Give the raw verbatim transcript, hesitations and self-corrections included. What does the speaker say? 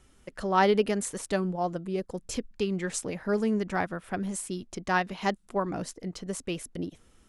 It collided against the stone wall. The vehicle tipped dangerously, hurling the driver from his seat to dive head foremost into the space beneath.